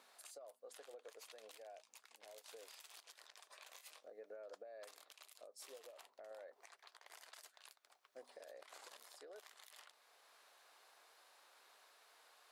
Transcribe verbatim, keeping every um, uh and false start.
So, let's take a look at this thing we got and how this is. I get it out of the bag. Oh, it's sealed up. Alright. Okay, seal it.